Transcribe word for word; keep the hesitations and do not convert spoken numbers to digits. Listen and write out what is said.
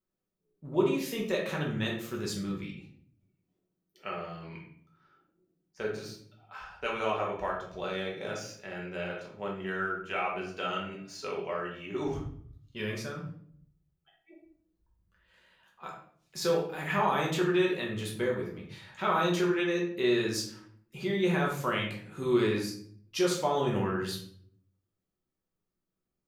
What do you think that kinda meant for this movie? Um, that just that we all have a part to play, I guess, and that when your job is done, so are you. You think so? Uh, so, uh, how I interpret it and just bear with me, how I interpreted it is here you have Frank who is just following orders